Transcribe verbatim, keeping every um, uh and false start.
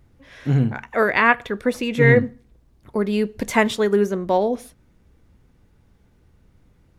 mm-hmm. or act or procedure, mm-hmm. or do you potentially lose them both?